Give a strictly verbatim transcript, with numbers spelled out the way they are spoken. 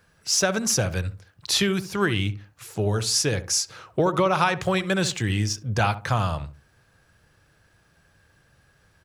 seven seven two three four six or go to high point ministries dot com.